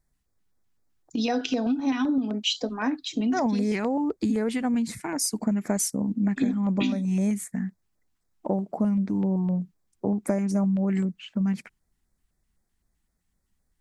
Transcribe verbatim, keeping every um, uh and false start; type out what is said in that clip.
E é o quê? Um real um molho de tomate? Menos Não, que e isso. eu, e eu geralmente faço quando eu faço macarrão à bolonhesa, ou quando ou vai usar um molho de tomate.